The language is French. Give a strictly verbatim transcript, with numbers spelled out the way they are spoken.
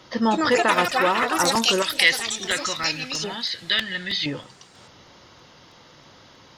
Traitement préparatoire avant que l'orchestre ou la chorale ne commence donne la mesure.